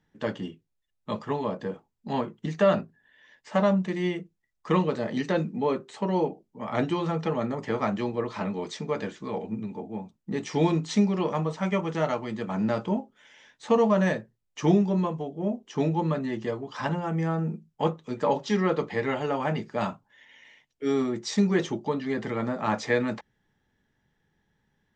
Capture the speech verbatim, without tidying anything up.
딱히. 어, 그런 것 같아요. 어, 일단 사람들이 그런 거잖아. 일단 뭐 서로 안 좋은 상태로 만나면 계속 안 좋은 걸로 가는 거고 친구가 될 수가 없는 거고. 이제 좋은 친구로 한번 사귀어보자라고 이제 만나도 서로 간에 좋은 것만 보고 좋은 것만 얘기하고 가능하면 어, 그러니까 억지로라도 배려를 하려고 하니까 그 친구의 조건 중에 들어가는 아, 쟤는